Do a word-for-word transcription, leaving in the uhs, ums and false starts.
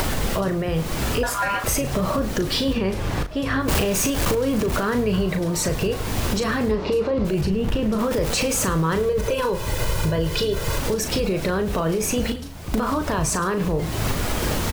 और मैं इस बात से बहुत दुखी हैं कि हम ऐसी कोई दुकान नहीं ढूंढ सके जहां न केवल बिजली के बहुत अच्छे सामान मिलते हो बल्कि उसकी रिटर्न पॉलिसी भी बहुत आसान हो।